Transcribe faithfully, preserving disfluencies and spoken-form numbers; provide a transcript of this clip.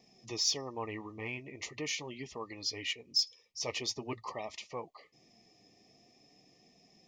This ceremony remain in traditional youth organizations, such as the Woodcraft Folk.